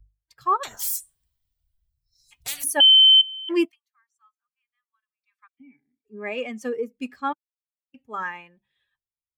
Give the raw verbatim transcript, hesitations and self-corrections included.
cause. And so we think to ourselves, okay, then what do we do from there? Right? And so it becomes a pipeline